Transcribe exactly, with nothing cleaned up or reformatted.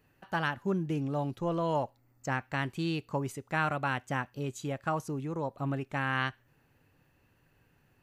ตลาดหุ้นดิ่งลงทั่วโลกจากการที่โควิด สิบเก้า ระบาดจากเอเชียเข้าสู่ยุโรปอเมริกา